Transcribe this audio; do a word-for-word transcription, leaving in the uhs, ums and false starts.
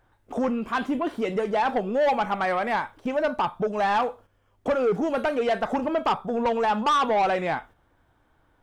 คุณพันทิพย์ก็เขียนเยอะแยะผมโง่มาทำไมวะเนี่ยคิดว่าจะปรับปรุงแล้วคนอื่นพูดมันตั้งเยอะแยะแต่คุณก็ไม่ปรับปรุงโรงแรมบ้าบออะไรเนี่ย